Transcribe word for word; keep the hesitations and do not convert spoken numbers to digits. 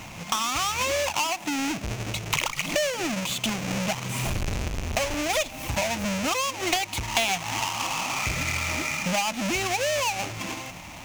I have used to dust a wisp of moonlit hair. That be all.